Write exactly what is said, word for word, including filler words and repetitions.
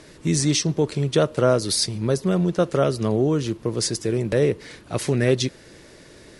Existe um pouquinho de atraso, sim, mas não é muito atraso não. Hoje, para vocês terem ideia, a FUNED